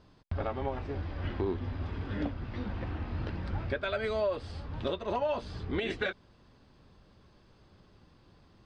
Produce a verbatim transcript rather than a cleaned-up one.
Para Memo García. Uh. ¿Qué tal, amigos? Nosotros somos mister